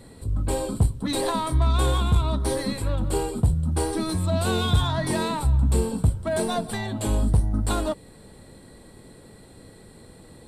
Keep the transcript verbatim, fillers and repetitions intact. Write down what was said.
We are marching to Zion, where the